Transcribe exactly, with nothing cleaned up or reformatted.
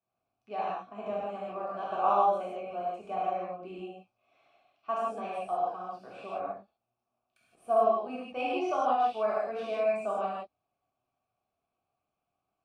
Yeah, I definitely work on that, but all of those, I think, like, together would be, have some nice outcomes for sure. So we thank you so much for, for sharing so much